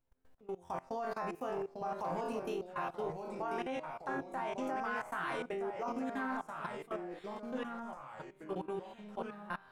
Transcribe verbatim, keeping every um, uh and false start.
หนูขอโทษค่ะพี่เฟิร์นบอลขอโทษจริงๆค่ะคือบอลไม่ได้ตั้งใจที่จะมาสายเป็นรอบที่ห้าสายคือหนูดูทนค่ะ